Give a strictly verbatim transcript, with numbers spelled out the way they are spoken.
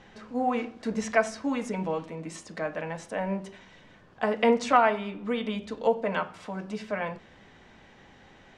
who we, to discuss who is involved in this togetherness and, uh, and try really to open up for different